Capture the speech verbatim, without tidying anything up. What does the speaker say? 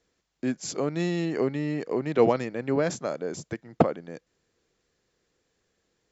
It's only only only the one in N U S lah that's taking part in it.